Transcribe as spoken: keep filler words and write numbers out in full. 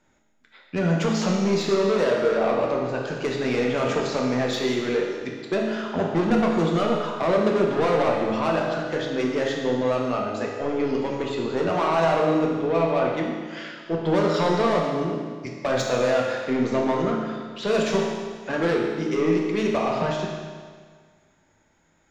Yani çok samimi şey oluyor ya böyle abi adam mesela kırk yaşına gelince ama çok samimi her şeyi böyle dip dibe ama birine bakıyorsun abi aralarında böyle duvar var gibi hala kırk yaşında elli yaşında olmalarına rağmen mesela on yıllık on beş yıllık değil ama hala aralarında bir duvar var gibi o duvarı kaldıramadığını ilk başta veya bir zamanla bu sefer çok yani böyle bir evlilik gibi değil bir arkadaşlık